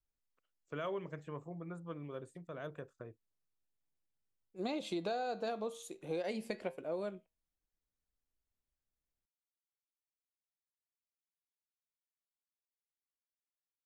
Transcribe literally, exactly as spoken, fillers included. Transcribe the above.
في الاول ما كانش مفهوم بالنسبه للمدرسين، فالعيال كانت خايفه. ماشي. ده ده بص، هي اي فكره في الاول